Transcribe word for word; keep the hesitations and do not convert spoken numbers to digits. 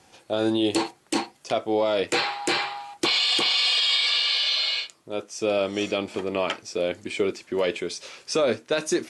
and then you tap away. That's uh, me done for the night, so be sure to tip your waitress. So that's it.